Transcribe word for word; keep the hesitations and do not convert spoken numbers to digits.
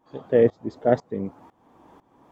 That is disgusting.